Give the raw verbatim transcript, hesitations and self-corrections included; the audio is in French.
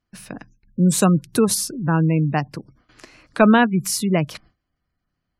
Nous sommes tous dans le même bateau. Comment vis-tu la crise?